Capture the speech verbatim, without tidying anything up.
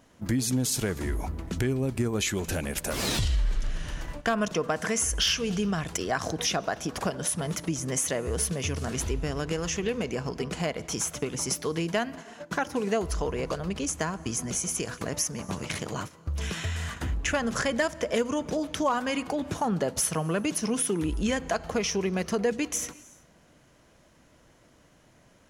Business Review ბელა გელაშვილთან ერთად. გამარჯობა, დღეს შვიდი მარტია, ხუთშაბათი, თქვენ უსმენთ Business Review-ს, მე ჟურნალისტი ბელა გელაშვილი, Media Holding ჰერეთის თბილისის სტუდიიდან, ქართული და უცხოური ეკონომიკის და ბიზნესის სიახლეებს მიმოვიხილავ. ჩვენ ვხედავთ ევროპულ თუ ამერიკულ ფონდებს, რომლებიც რუსული იატაკქვეშური მეთოდებით